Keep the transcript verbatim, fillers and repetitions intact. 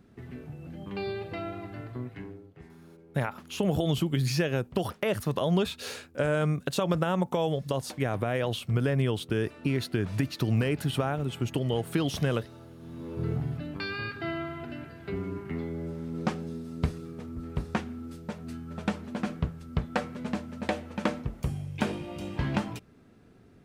Ja, sommige onderzoekers die zeggen toch echt wat anders. Um, het zou met name komen omdat ja, wij als millennials de eerste digital natives waren. Dus we stonden al veel sneller.